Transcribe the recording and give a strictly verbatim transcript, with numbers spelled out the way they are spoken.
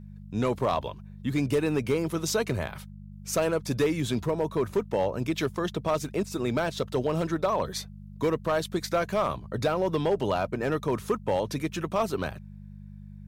No problem. You can get in the game for the second half. Sign up today using promo code FOOTBALL and get your first deposit instantly matched up to one hundred dollars. Go to prize picks dot com or download the mobile app and enter code FOOTBALL to get your deposit match.